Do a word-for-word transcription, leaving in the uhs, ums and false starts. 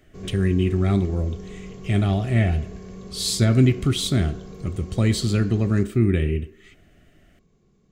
need around the world. And I'll add, seventy percent of the places they're delivering food aid